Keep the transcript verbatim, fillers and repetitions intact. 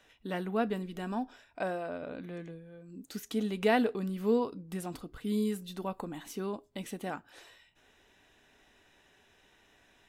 la loi, bien évidemment, euh, le, le, tout ce qui est légal au niveau des entreprises, du droit commercial, et cetera.